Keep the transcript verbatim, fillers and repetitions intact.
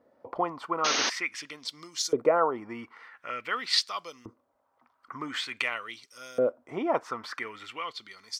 Points win over six against Musa Gary, the uh, very stubborn Musa Gary. Uh, he had some skills as well, to be honest.